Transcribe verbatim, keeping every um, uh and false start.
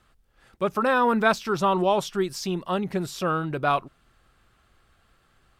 But for now, investors on Wall Street seem unconcerned about